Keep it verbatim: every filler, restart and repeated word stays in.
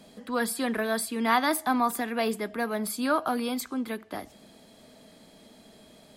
Actuacions relacionades amb els serveis de prevenció aliens contractats.